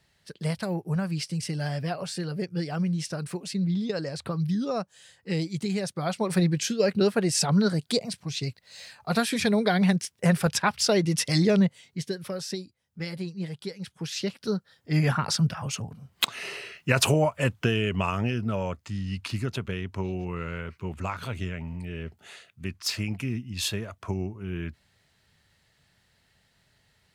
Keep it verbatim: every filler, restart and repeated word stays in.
lad dog undervisnings- eller erhvervs- eller hvem ved jeg, ministeren få sin vilje, og lad os komme videre øh, i det her spørgsmål, for det betyder ikke noget for det samlede regeringsprojekt. Og der synes jeg nogle gange, han, han får tabt sig i detaljerne, i stedet for at se, hvad er det egentlig regeringsprojektet øh, har som dagsorden. Jeg tror, at øh, mange, når de kigger tilbage på, øh, på V L A K-regeringen, øh, vil tænke især på øh,